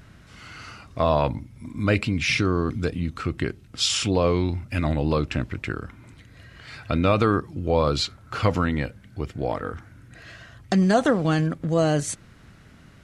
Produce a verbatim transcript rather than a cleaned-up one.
Um, making sure that you cook it slow and on a low temperature. Another was covering it with water. Another one was